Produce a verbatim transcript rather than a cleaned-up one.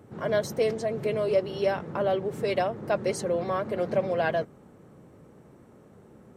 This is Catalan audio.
en els temps en què no hi havia a l'Albufera cap ésser humà que no tremolara.